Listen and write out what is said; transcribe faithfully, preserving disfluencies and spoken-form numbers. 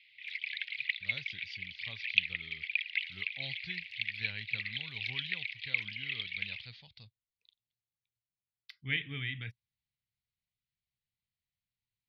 Ouais, c'est une phrase qui va le, le hanter véritablement, le relier en tout cas au lieu de manière très forte. Oui, oui, oui. Bah...